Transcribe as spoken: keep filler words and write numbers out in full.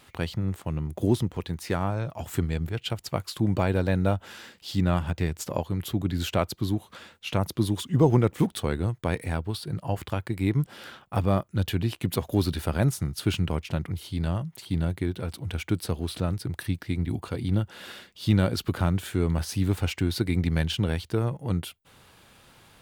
sprechen von einem großen Potenzial, auch für mehr Wirtschaftswachstum beider Länder. China hat ja jetzt auch im Zuge dieses Staatsbesuch, Staatsbesuchs über hundert Flugzeuge bei Airbus in Auftrag gegeben. Aber natürlich gibt es auch große Differenzen zwischen Deutschland und China. China gilt als Unterstützer Russlands im Krieg gegen die Ukraine. China ist bekannt für massive Verstöße gegen die Menschenrechte und